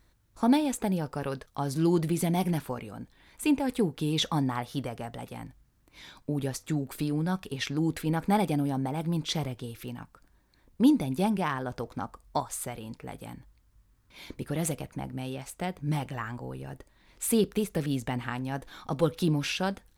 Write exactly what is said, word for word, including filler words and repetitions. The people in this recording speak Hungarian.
Ha melyeszteni akarod, az lódvize meg ne forjon, szinte a tyúké és annál hidegebb legyen. Úgy az tyúkfiúnak és lódfinak ne legyen olyan meleg, mint seregélyfinak. Minden gyenge állatoknak az szerint legyen. Mikor ezeket megmelyezted, meglángoljad. Szép tiszta vízben hányjad, abból kimossad,